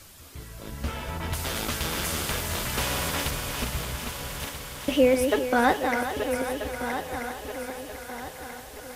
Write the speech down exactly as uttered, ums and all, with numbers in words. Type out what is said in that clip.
Here's the butt.